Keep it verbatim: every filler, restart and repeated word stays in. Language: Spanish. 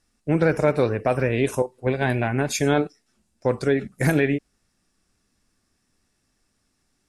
Un retrato de padre e hijo cuelga en la National Portrait Gallery.